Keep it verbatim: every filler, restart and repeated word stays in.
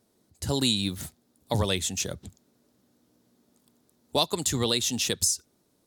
to leave a relationship. Welcome to Relationships